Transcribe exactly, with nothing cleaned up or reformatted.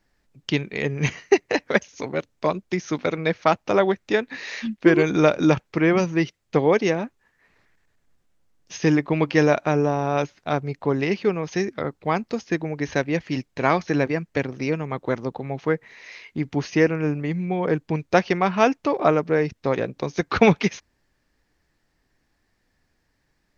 que en- es súper tonta y súper nefasta la cuestión, pero en la- las pruebas de historia, se le como que a la, a las, a mi colegio, no sé a cuántos, se como que se había filtrado, se le habían perdido, no me acuerdo cómo fue, y pusieron el mismo, el puntaje más alto a la prueba de historia. Entonces como que